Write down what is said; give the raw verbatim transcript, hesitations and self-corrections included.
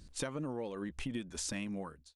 Savonarola repeated the same words.